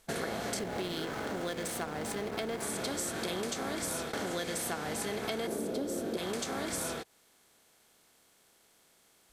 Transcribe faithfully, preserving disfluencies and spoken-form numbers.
to be politicized, and, and it's just dangerous, politicized, and, and it's just dangerous.